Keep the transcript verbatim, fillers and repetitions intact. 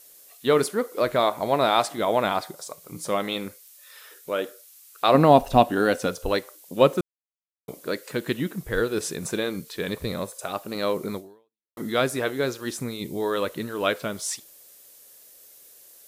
Yo, just real, like, uh, I want to ask you, I want to ask you something. So, I mean, like, I don't know off the top of your head, but like, what the, like, could, could you compare this incident to anything else that's happening out in the world? You guys, have you guys recently, or like in your lifetime, seen